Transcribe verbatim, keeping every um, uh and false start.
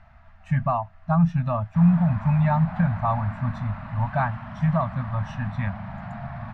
据报，当时的中共中央政法委书记罗干知道这个事件。